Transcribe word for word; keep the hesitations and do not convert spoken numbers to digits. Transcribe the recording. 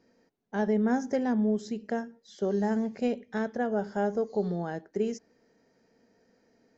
Además de la música, Solange ha trabajado como actriz.